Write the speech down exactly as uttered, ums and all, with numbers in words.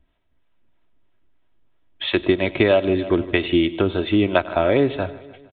Usted tiene que darles golpecitos así en la cabeza